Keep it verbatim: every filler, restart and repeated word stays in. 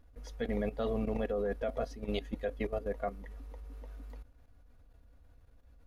experimentado un número de etapas significativas de cambio.